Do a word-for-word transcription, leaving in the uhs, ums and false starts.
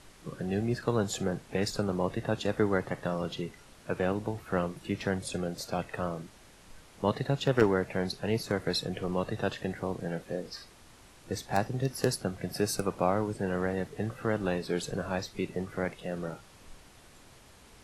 a new musical instrument based on the Multitouch Everywhere technology, available from future instruments dot com. Multitouch Everywhere turns any surface into a multitouch control interface. This patented system consists of a bar with an array of infrared lasers and a high-speed infrared camera.